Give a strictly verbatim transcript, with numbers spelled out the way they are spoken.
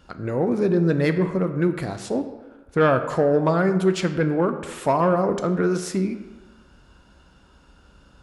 Know that in the neighborhood of Newcastle, there are coal mines which have been worked far out under the sea?